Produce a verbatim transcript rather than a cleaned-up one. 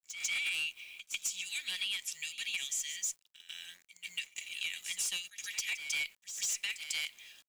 day, it's your money, it's nobody else's, um, and, you know, and so protect it, respect it,